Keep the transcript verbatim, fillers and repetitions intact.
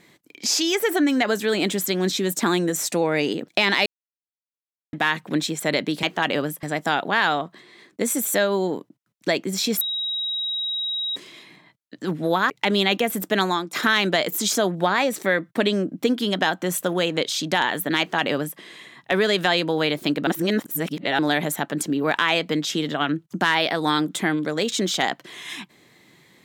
She said something that was really interesting when she was telling this story. And I back when she said it because I thought it was because I thought, wow, this is so like she's why? I mean, I guess it's been a long time, but it's just so wise for putting thinking about this the way that she does. And I thought it was a really valuable way to think about something similar has happened to me where I have been cheated on by a long-term relationship.